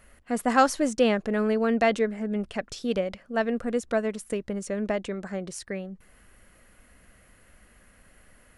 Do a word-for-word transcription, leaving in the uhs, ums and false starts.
As the house was damp and only one bedroom had been kept heated, Levin put his brother to sleep in his own bedroom behind a screen.